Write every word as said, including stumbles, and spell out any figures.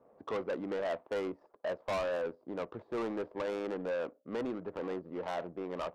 obstacles that you may have faced as far as, you know, pursuing this lane and the many of the different lanes that you have and being an